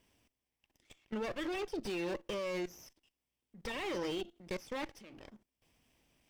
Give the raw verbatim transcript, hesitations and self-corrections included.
And what we're going to do is dilate this rectangle.